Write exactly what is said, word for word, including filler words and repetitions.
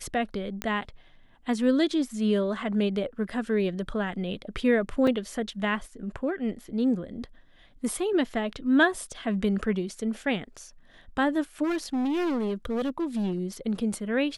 expected that, as religious zeal had made the recovery of the Palatinate appear a point of such vast importance in England, the same effect must have been produced in France, by the force merely of political views and considerations.